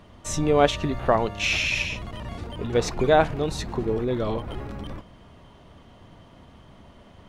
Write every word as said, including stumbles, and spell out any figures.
Sim, eu acho que ele crouch. Ele vai se curar? Não se curou, legal.